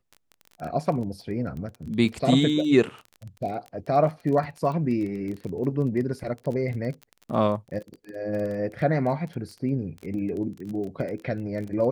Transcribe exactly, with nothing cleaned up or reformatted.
اصلا من المصريين عامه. تعرف انت بكتير. تع- تعرف في واحد صاحبي في الاردن بيدرس علاج طبيعي هناك. اه. آه، اتخانق مع واحد فلسطيني ال- وكان يعني اللي هو